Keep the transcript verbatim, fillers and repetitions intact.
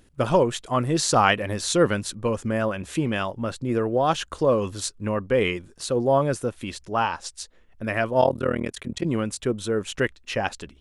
The host, on his side, and his servants, both male and female, must neither wash clothes nor bathe, so long as the feast lasts, and they have all during its continuance to observe strict chastity.